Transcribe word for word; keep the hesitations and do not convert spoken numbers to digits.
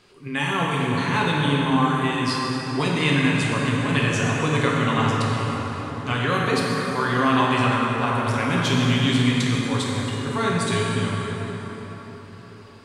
Now when you have an E M R is when the internet is working, when it is up, when the government allows it to be. Now you're on Facebook, or you're on all these other platforms that I mentioned, and you're using it to, of course, connect with your friends, to, you know,